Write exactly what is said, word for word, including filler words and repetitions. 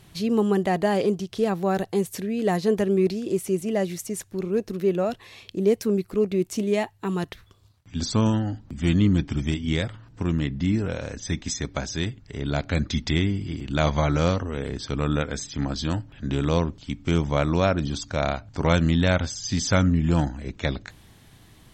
J. Mamandada a indiqué avoir instruit la gendarmerie et saisi la justice pour retrouver l'or. Il est au micro de Tilia Amadou. Ils sont venus me trouver hier pour me dire euh, ce qui s'est passé et la quantité, et la valeur, euh, selon leur estimation, de l'or qui peut valoir jusqu'à trois milliards six cents millions et quelques.